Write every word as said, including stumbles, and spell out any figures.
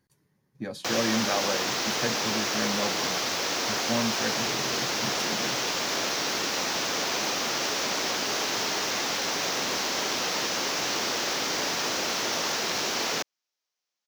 The Australian Ballet, whose headquarters are in Melbourne, performs regularly in Sydney.